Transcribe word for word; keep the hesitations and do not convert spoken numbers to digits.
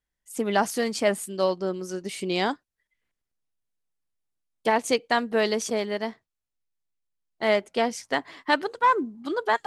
simülasyon içerisinde olduğumuzu düşünüyor. Gerçekten böyle şeylere. Evet, gerçekten. Ha bunu ben bunu ben de